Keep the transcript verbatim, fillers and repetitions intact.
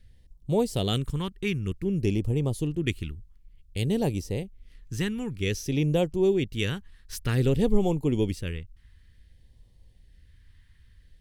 মই চালানখনত এই নতুন ডেলিভাৰী মাচুলটো দেখিলোঁ। এনে লাগিছে যেন মোৰ গেছ চিলিণ্ডাৰটোৱেও এতিয়া ষ্টাইলতহে ভ্ৰমণ কৰিব বিচাৰে!